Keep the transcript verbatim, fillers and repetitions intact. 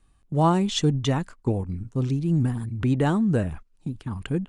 "Why should Jack Gordon, the leading man, be down there?" he countered.